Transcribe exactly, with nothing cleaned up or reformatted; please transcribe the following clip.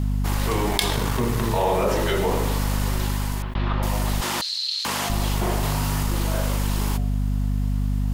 Oh, that's a good one.